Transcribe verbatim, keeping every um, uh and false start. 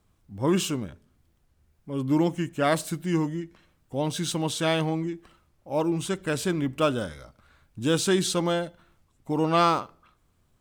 भविष्य में मजदूरों की क्या स्थिति होगी, कौन सी समस्याएं होंगी और उनसे कैसे निपटा जाएगा। जैसे इस समय कोरोना